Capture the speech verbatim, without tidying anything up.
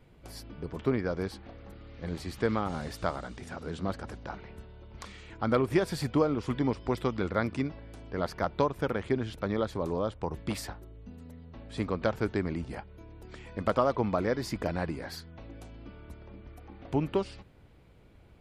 de oportunidades en el sistema está garantizado, es más que aceptable. Andalucía se sitúa en los últimos puestos del ranking de las catorce regiones españolas evaluadas por PISA, sin contar Ceuta y Melilla, empatada con Baleares y Canarias. Puntos